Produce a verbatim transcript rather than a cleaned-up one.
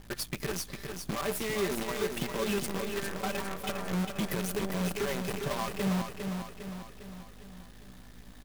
Because because my theory is that people just wonder about it because they want to drink and talk and